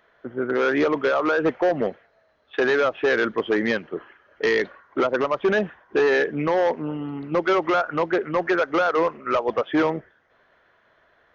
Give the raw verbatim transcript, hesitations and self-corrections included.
La Secretaría lo que habla es de cómo se debe hacer el procedimiento. Eh, las reclamaciones, eh, no, no, quedó no, que, no queda claro la votación